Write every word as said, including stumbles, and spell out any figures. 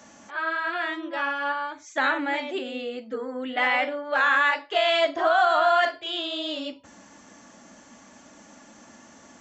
अंगा समधी दुलरुआ के धोती